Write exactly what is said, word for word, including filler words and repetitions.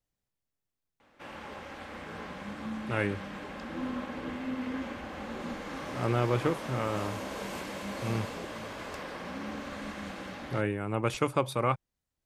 ايوه، انا بشوفها. مم. ايوه، انا بشوفها بصراحة.